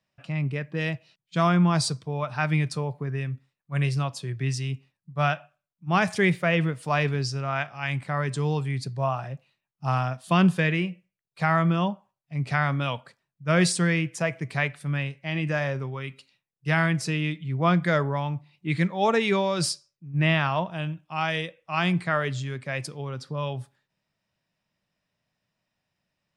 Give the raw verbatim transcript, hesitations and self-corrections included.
can get there, showing my support, having a talk with him when he's not too busy. But my three favorite flavors that I, I encourage all of you to buy are Funfetti, caramel, and caramilk. Those three take the cake for me any day of the week. Guarantee you, you won't go wrong. You can order yours now, and I I encourage you, okay, to order twelve